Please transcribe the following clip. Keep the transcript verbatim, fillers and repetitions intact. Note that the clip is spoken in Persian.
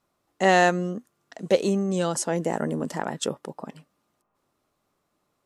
به این نیازهای درونیمون توجه بکنیم.